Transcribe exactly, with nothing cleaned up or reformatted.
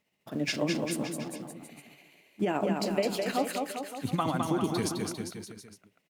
in den Shownotes. Ja, und ja, welche kauft? Ich mache mal einen Fototest.